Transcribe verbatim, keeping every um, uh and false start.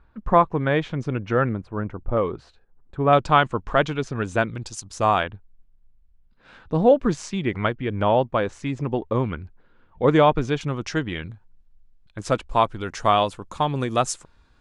Proclamations and adjournments were interposed, to allow time for prejudice and resentment to subside. The whole proceeding might be annulled by a seasonable omen, or the opposition of a tribune, and such popular trials were commonly less